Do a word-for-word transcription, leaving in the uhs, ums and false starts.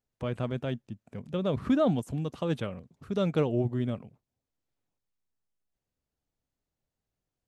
ぱい食べたいって言っても。でも多分普段もそんな食べちゃうの。普段から大食いなの。